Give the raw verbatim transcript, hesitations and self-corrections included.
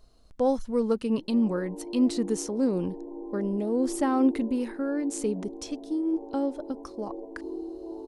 Both were looking inwards into the saloon, where no sound could be heard save the ticking of a clock.